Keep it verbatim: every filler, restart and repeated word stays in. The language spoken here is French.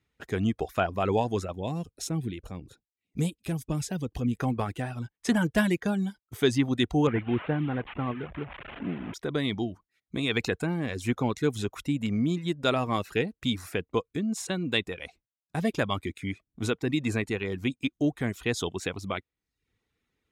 reconnu pour faire valoir vos avoirs sans vous les prendre. Mais quand vous pensez à votre premier compte bancaire, tu sais, dans le temps à l'école, là, vous faisiez vos dépôts avec vos cents dans la petite enveloppe. Là. Hum, c'était bien beau. Mais avec le temps, ce vieux compte-là vous a coûté des milliers de dollars en frais, puis vous ne faites pas une scène d'intérêt. Avec la Banque Q, vous obtenez des intérêts élevés et aucun frais sur vos services bancaires.